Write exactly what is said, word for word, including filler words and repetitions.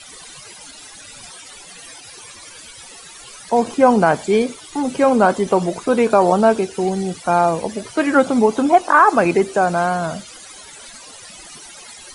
어, 기억나지? 응, 기억나지? 너 목소리가 워낙에 좋으니까, 어, 목소리로 좀 뭐 좀 해봐! 막 이랬잖아.